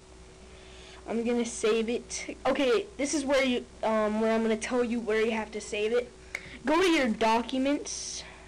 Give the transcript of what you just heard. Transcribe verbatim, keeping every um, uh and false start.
I'm gonna save it. Okay, this is where you um where I'm gonna tell you where you have to save it. Go to your documents,